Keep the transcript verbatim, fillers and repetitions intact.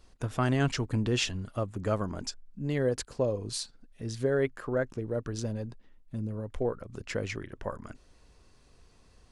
The financial condition of the government near its close is very correctly represented in the report of the Treasury Department.